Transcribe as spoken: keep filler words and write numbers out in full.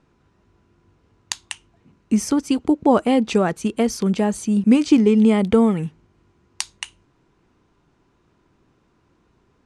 Ìsọtí púpọ̀ ẹ̀jọ àti ẹ̀sán já sí méjìléláàádọ́rin.